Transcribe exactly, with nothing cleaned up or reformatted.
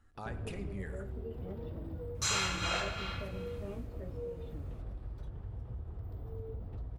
I came here.